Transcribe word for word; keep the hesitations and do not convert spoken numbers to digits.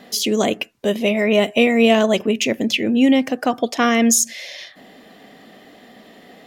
through like Bavaria area. Like we've driven through Munich a couple times.